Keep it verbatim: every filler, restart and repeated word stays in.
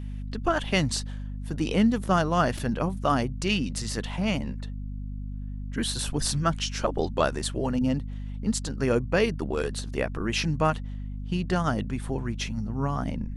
Depart hence, for the end of thy life and of thy deeds is at hand." Drusus was much troubled by this warning, and instantly obeyed the words of the apparition, but he died before reaching the Rhine.